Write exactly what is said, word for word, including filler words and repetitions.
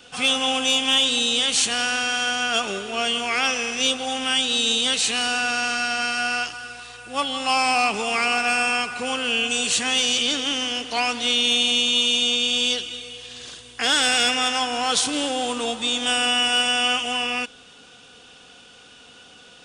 يغفر لمن يشاء ويعذب من يشاء والله على كل شيء قدير. آمن الرسول بما